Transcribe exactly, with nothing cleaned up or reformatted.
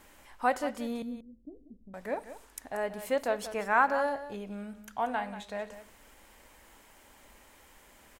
Heute die Folge, äh, die vierte habe ich gerade eben online gestellt.